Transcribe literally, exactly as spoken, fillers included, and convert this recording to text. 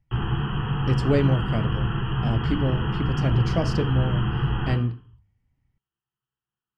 it's way more credible. Uh, people people tend to trust it more, and